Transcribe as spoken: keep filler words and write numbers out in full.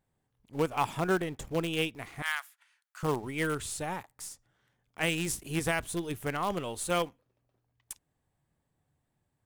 with one hundred twenty-eight and a half career sacks. I mean, he's he's absolutely phenomenal. So